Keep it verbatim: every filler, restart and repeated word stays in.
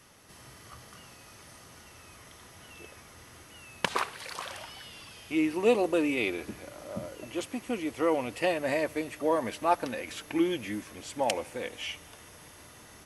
He's a little bit aided. Uh, just because you're throwing a ten and a half inch worm, it's not going to exclude you from smaller fish.